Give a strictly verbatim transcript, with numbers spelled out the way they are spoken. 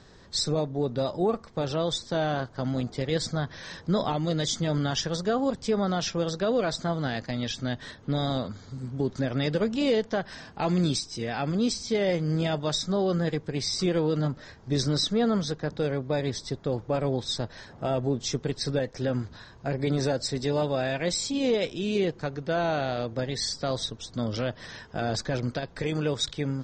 свобода точка орг, пожалуйста, кому интересно. Ну, а мы начнем наш разговор. Тема нашего разговора основная, конечно, но будут, наверное, и другие, это амнистия. Амнистия необоснованно репрессированным бизнесменам, за которых Борис Титов боролся, будучи председателем организации «Деловая Россия», и когда Борис стал, собственно, уже, скажем так, кремлевским